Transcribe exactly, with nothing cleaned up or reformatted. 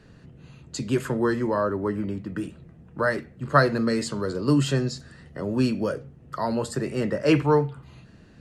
to get from where you are to where you need to be, right? You probably done made some resolutions, and we, what, almost to the end of April.